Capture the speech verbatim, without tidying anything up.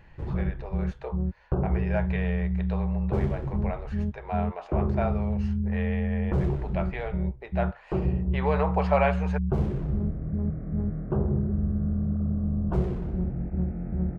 de todo esto, a medida que, que todo el mundo iba incorporando sistemas más avanzados eh, de computación y tal. Y bueno, pues ahora es un